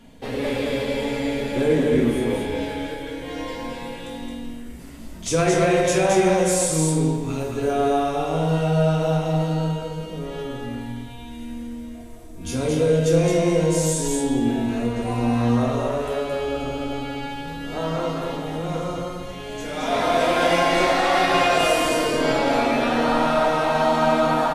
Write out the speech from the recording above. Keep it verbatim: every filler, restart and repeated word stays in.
Very beautiful. Jaya Jaya Subhadra, Jaya Jaya Subhadra, Jaya Jaya Subhadra.